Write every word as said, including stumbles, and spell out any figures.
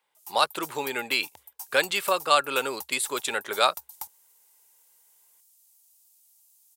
మాతృభూమి నుండి గంజిఫా కార్డులను తీసుకొచ్చినట్లుగా